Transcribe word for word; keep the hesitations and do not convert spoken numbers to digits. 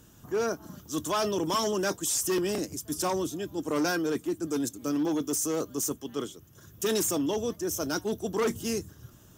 Затова е нормално някои системи и специално зенитно управляеми ракети да не, да не могат да се, да се поддържат. Те не са много, те са няколко бройки.